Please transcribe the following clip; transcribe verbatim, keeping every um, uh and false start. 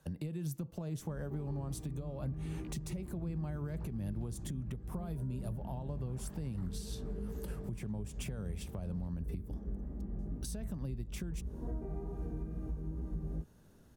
And it is the place where everyone wants to go. And to take away my recommend was to deprive me of all of those things which are most cherished by the Mormon people. Secondly, the church